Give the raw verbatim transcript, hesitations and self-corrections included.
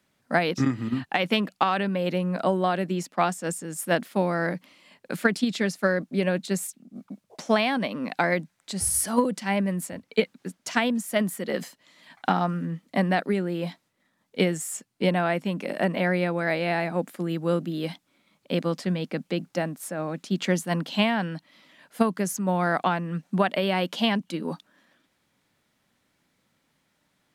right? Mm-hmm. I think automating a lot of these processes that for for teachers, for, you know, just planning are just so time and it, time sensitive. Um, and that really is, you know, I think an area where A I hopefully will be able to make a big dent. So teachers then can focus more on what A I can't do.